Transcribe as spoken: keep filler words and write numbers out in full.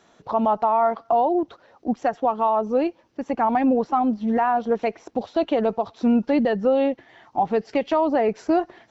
promoteur autre ou que ça soit rasé, c'est quand même au centre du village. Là. Fait que c'est pour ça qu'il y a l'opportunité de dire on fait quelque chose avec ça.